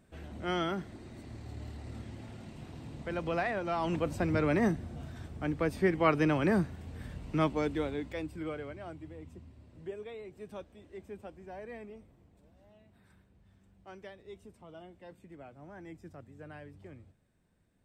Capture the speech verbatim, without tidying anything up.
पहिला बोलायो ल आउनुपर्छ शनिबार भने अनि पछि फेरि पर्दैन भन्यो नपर्यो भनेर क्यान्सल गर्यो भने अन्तिम एक सय बेलुकै एक सय छत्तिस एक सय छत्तिस आयो अरे अनि अनि त्यहाँदेखि एक सय छजनाको क्यापेसिटी भएको ठाउँमा अनि एक सय छत्तिसजना आएपछि के हुने